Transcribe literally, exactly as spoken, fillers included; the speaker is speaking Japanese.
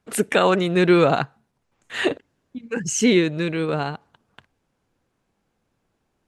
顔に塗るわ。今し油塗るわ。